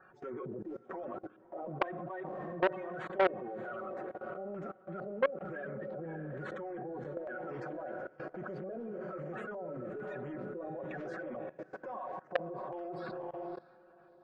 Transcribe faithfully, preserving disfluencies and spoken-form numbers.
sort of trauma uh, by, by working on a storyboard element. And there's a link then between the storyboards there and to life, because many of the films that you go and watch in the cinema start from this whole